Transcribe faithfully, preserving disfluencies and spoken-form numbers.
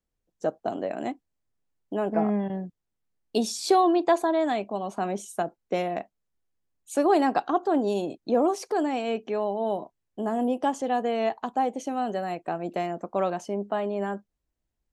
ちゃったんだよね。なんか、うん、一生満たされないこの寂しさってすごいなんか後によろしくない影響を何かしらで与えてしまうんじゃないかみたいなところが心配になっ